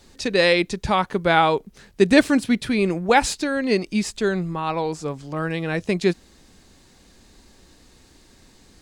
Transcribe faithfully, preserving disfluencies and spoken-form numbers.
today to talk about the difference between Western and Eastern models of learning. And I think just